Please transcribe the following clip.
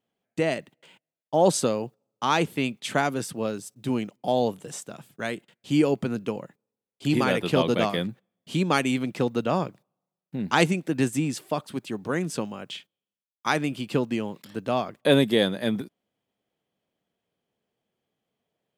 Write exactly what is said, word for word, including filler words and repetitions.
dead. Also, I think Travis was doing all of this stuff, right? He opened the door. He, he might have killed the dog. The dog. He might have even killed the dog. Hmm. I think the disease fucks with your brain so much. I think he killed the the dog. And again, and